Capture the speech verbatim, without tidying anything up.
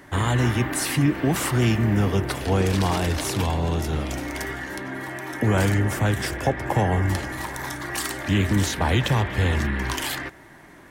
Alle gibt's viel aufregendere Träume als zu Hause. Oder jedenfalls Popcorn. Gegen's Weiterpennen.